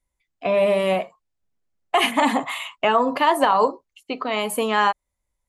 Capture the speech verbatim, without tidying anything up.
É, é um casal que se conhecem há